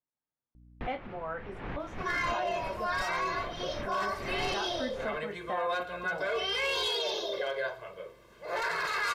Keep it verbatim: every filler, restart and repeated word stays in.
Edmore is close to the side of the farm equals three. How many people are left on my boat? Three! Okay, I'll get off my boat.